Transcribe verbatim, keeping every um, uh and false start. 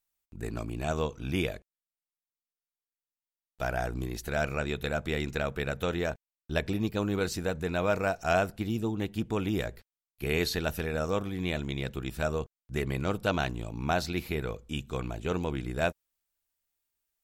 denominado L I A C. Para administrar radioterapia intraoperatoria, la Clínica Universidad de Navarra ha adquirido un equipo L I A C, que es el acelerador lineal miniaturizado de menor tamaño, más ligero y con mayor movilidad